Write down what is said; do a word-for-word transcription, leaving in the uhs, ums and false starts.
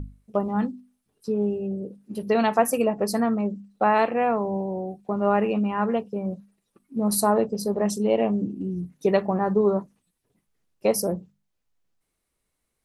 Bueno, que yo tengo una fase que las personas me barra o cuando alguien me habla que no sabe que soy brasilera y queda con la duda. ¿Qué soy?